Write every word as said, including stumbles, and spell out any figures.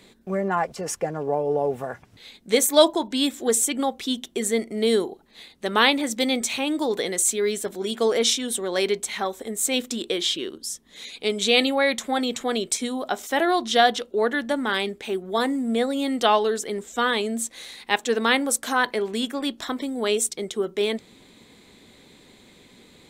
We're not just going to roll over. This local beef with Signal Peak isn't new. The mine has been entangled in a series of legal issues related to health and safety issues. In January twenty twenty-two, a federal judge ordered the mine pay one million dollars in fines after the mine was caught illegally pumping waste into abandoned